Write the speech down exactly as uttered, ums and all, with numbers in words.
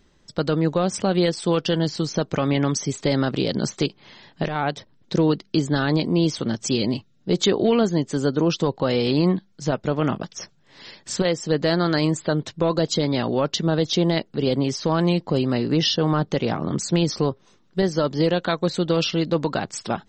Raspadom Jugoslavije suočene su sa promjenom sistema vrijednosti. Rad, trud i znanje nisu na cijeni, već je ulaznica za društvo koje je in zapravo novac. Sve je svedeno na instant bogaćenja u očima većine, vrijedniji su oni koji imaju više u materijalnom smislu, bez obzira kako su došli do bogatstva.